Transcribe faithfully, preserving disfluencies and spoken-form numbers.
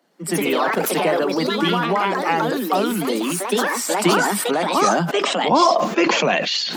Interview I put together with the one and only Steve Fletcher. Steve Fletcher. What? Big Fletch? What? Big Fletch?